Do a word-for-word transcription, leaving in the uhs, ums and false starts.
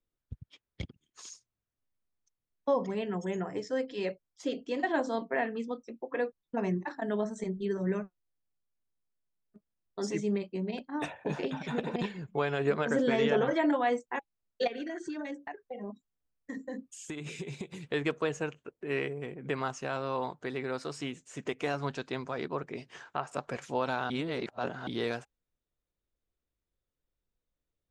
Oh, bueno, bueno, eso de que sí, tienes razón, pero al mismo tiempo creo que es una ventaja, no vas a sentir dolor. Entonces, Sí. si me quemé, ah, ok, me quemé. Bueno, yo me Entonces, la- el dolor refería, ya no va a estar. La herida sí va a estar, pero sí, es que puede ser eh, demasiado peligroso si, si te quedas mucho tiempo ahí porque hasta perfora y, y, y llegas